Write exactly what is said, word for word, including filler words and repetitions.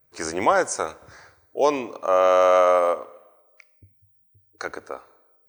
занимается, он, э, как это,